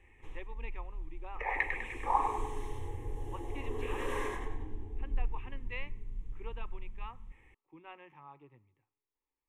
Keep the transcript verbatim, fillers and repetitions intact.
대부분의 경우는 우리가 어떻게 좀 잘한다고 하는데 그러다 보니까 고난을 당하게 됩니다.